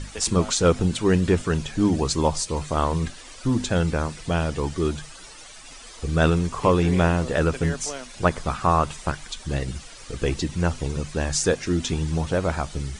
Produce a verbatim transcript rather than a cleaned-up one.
Smoke serpents were indifferent who was lost or found, who turned out bad or good. The melancholy mad elephants, like the hard fact men, abated nothing of their set routine whatever happened.